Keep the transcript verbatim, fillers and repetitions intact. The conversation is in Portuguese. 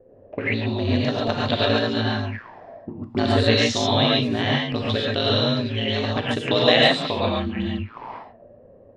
O Pimenta estava trabalhando nas eleições, né? Projetando, e aí ela participou dessa forma, né?